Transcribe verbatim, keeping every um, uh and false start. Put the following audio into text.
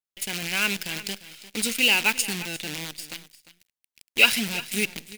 seltsamen Namen kannte und so viele Erwachsenenwörter benutzte. Joachim war wütend.